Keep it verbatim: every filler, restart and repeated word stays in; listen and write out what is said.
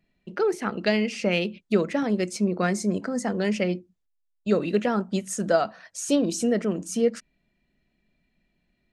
你更想跟谁有这样一个亲密关系，你更想跟谁有一个这样彼此的心与心的这种接触。